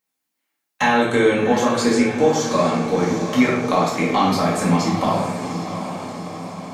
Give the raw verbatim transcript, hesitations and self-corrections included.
Älköön osaksesi koskaan koitu kirkkaasti ansaitsemasi palvelu.